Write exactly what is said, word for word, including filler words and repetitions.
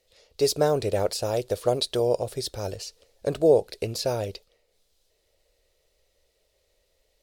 dismounted outside the front door of his palace, and walked inside.